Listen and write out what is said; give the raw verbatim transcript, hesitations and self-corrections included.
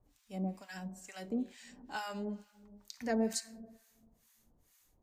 jen jako náctiletý. Um, tam je